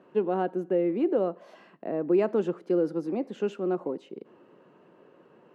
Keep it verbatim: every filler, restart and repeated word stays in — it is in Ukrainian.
дуже багато здаю відео, бо я теж хотіла зрозуміти, що ж вона хоче.